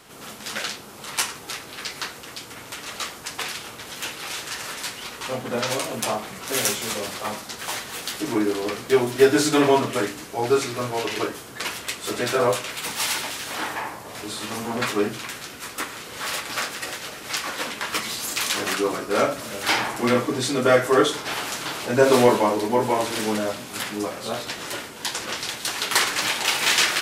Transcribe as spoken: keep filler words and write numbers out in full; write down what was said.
Don't put that on top. I think I should on top. Yeah, this is going to go on the plate. All this is going to go on the plate. So take that up. This is going to go on the plate. There we go, like that. We're going to put this in the bag first, and then the water bottle. The water bottle is going to go in there last.